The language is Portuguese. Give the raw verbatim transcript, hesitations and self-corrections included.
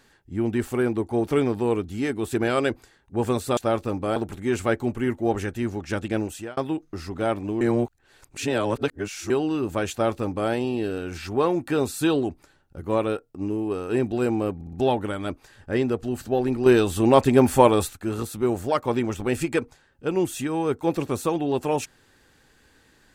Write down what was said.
e um diferendo com o treinador Diego Simeone. O avançado estar também, o português vai cumprir com o objetivo que já tinha anunciado, jogar no Leão. Ele vai estar também João Cancelo, agora no emblema blaugrana. Ainda pelo futebol inglês, o Nottingham Forest, que recebeu Vlaco Dimas do Benfica, anunciou a contratação do lateral